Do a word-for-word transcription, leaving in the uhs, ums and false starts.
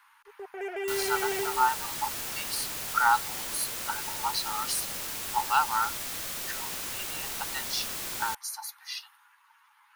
sudden arrival of these granules and quasars, however, drew immediate attention and suspicion.